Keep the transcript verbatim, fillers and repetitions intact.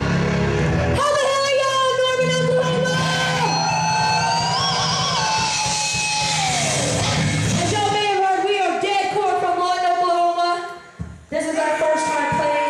How the hell are y'all, Norman, Oklahoma? As y'all may have heard, we are Dead Core from Lawton, Oklahoma. This is our first time playing.